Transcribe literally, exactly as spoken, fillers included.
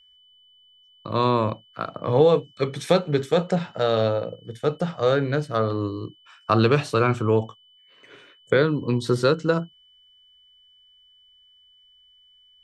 اه هو بتفت... بتفتح آه بتفتح آه الناس على ال... على اللي بيحصل يعني في الواقع. فاهم المسلسلات لا.